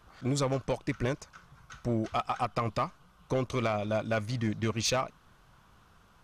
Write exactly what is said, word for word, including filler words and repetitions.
Nous avons porté plainte pour attentat contre la, la, la vie de, de Richard.